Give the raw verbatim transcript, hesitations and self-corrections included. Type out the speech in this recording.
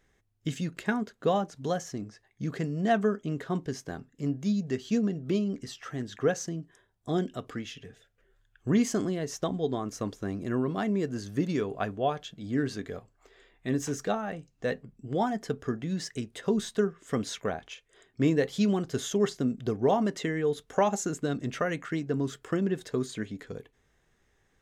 If you count God's blessings, you can never encompass them. Indeed, the human being is transgressing, unappreciative. Recently, I stumbled on something, and it reminded me of this video I watched years ago. And it's this guy that wanted to produce a toaster from scratch, meaning that he wanted to source them, the raw materials, process them, and try to create the most primitive toaster he could.